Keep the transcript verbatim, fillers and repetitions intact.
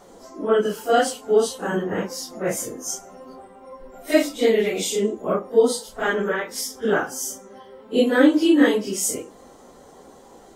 one of the first post-Panamax vessels. Fifth generation or post-Panamax class. In nineteen ninety-six,